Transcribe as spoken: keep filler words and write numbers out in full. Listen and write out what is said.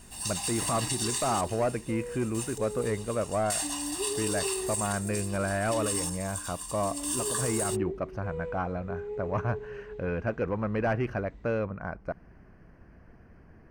มันตีความผิดหรือเปล่าเพราะว่าตะกี้คือรู้สึกว่าตัวเองก็แบบว่ารีแลกซ์ประมาณนึงแล้วอะไรอย่างเงี้ยครับก็เราก็พยายามอยู่กับสถานการณ์แล้วนะแต่ว่าเออถ้าเกิดว่ามันไม่ได้ที่คาแรคเตอร์มันอาจจะ